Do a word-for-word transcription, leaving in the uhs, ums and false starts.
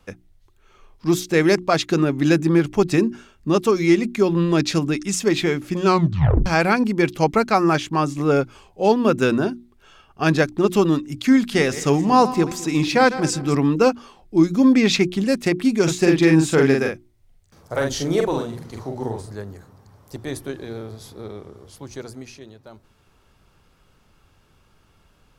Rus Devlet Başkanı Vladimir Putin, NATO üyelik yolunun açıldığı İsveç ve Finlandiya herhangi bir toprak anlaşmazlığı olmadığını, ancak NATO'nun iki ülkeye savunma altyapısı inşa etmesi durumunda uygun bir şekilde tepki göstereceğini söyledi.